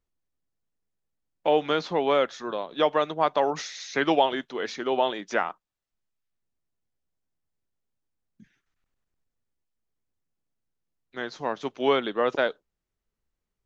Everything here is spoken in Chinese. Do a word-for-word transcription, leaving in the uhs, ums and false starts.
哦，没错，我也知道，要不然的话，到时候谁都往里怼，谁都往里加。没错，就不会里边儿再